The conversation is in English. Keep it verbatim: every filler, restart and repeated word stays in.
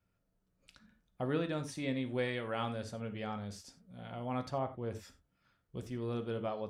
I really don't see any way around this, I'm going to be honest. I want to talk with with you a little bit about what